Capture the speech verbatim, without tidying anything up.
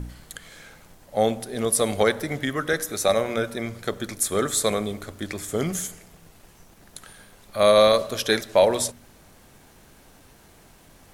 Und in unserem heutigen Bibeltext, wir sind noch nicht im Kapitel zwölf, sondern im Kapitel fünf, äh, da stellt Paulus